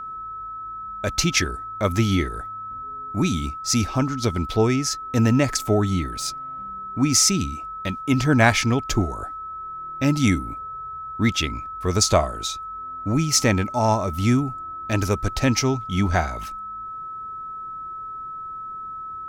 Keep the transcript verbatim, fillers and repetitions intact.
A Teacher of the Year. We see hundreds of employees in the next four years. We see an international tour. And you, reaching for the stars. We stand in awe of you and the potential you have.